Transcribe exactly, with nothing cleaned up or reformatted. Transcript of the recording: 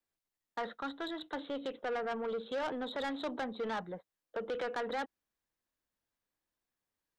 Els costos específics de la demolició no seran subvencionables, tot i que caldrà